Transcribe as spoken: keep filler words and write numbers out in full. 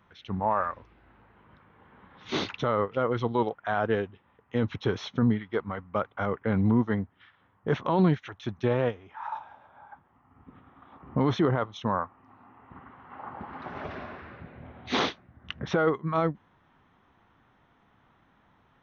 tomorrow. So that was a little added impetus for me to get my butt out and moving, if only for today. Well, we'll see what happens tomorrow. So my